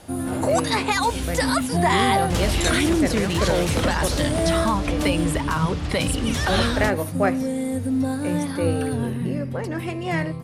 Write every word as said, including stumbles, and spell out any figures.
Who the hell does that? I'm doing the old-fashioned talk things out thing. A los tragos, pues. Este, y bueno, genial.